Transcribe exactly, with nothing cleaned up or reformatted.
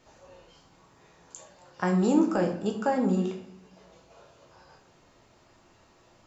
аминка и камиль